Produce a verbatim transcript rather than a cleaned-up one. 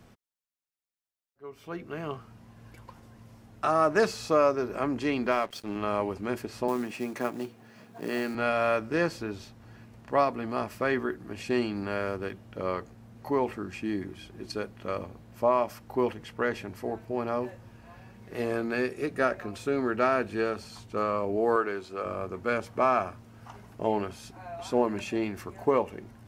Go to sleep now. Uh, this, uh, the, I'm Gene Dobson uh, with Memphis Sewing Machine Company, and uh, this is probably my favorite machine uh, that uh, quilters use. It's that uh, F O F Quilt Expression four point oh, and it, it got Consumer Digest uh, award as uh, the best buy on a sewing machine for quilting.